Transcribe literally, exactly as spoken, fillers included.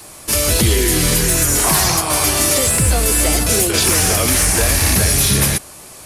The Sunset Nation. Sunset Nation.